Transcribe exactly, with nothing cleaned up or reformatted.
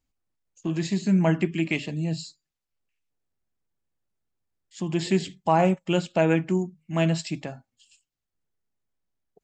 So this is in multiplication, yes. So this is pi plus pi by two minus theta.